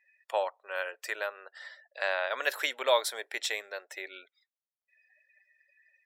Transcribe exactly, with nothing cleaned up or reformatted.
partner, till en, eh, ja, men ett skivbolag som vill pitcha in den till